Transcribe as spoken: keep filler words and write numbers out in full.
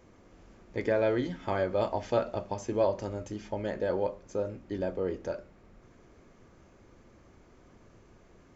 the gallery however offered a possible alternative format that wasn't elaborated